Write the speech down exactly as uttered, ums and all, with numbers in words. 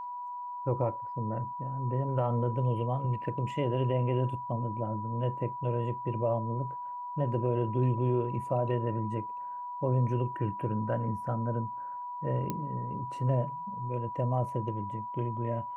Çok haklısın ben. Yani benim de anladığım o zaman bir takım şeyleri dengede tutmamız lazım. Ne teknolojik bir bağımlılık ne de böyle duyguyu ifade edebilecek oyunculuk kültüründen insanların e, e, içine böyle temas edebilecek duyguya